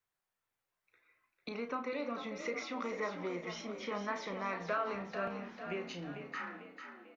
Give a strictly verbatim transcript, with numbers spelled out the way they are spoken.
Il est enterré dans une section réservée du cimetière national d'Arlington, Virginie.